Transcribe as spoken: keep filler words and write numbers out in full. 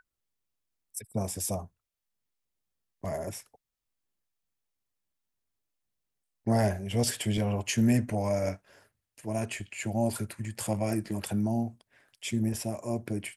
C'est ça, c'est ça. Ouais, c'est- ouais, je vois ce que tu veux dire. Genre, tu mets pour, euh, voilà, tu, tu rentres et tout du travail, de l'entraînement, tu mets ça, hop,